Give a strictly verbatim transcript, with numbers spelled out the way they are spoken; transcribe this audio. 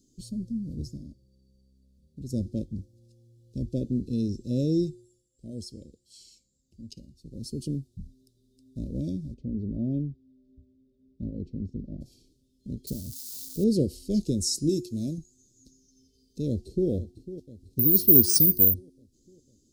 or something. What is that? What is that button? That button is a power switch. Okay, so if I switch them that way, that turns them on. That way turns them off. Okay. Those are fucking sleek, man. They are cool. They're just really simple.